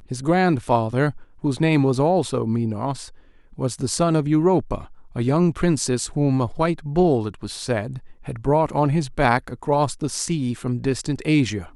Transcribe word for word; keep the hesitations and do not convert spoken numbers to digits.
His grandfather, whose name was also Minos, was the son of Europa, a young princess whom a white bull, it was said, had brought on his back across the sea from distant Asia.